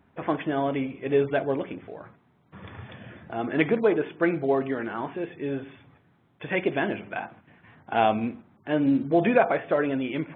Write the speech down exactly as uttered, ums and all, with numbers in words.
functionality it is that we're looking for. Um, and a good way to springboard your analysis is to take advantage of that. Um, and we'll do that by starting in the import